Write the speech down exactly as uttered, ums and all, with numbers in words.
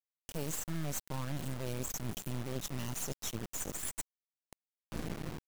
Kaysen was born and raised in Cambridge, Massachusetts.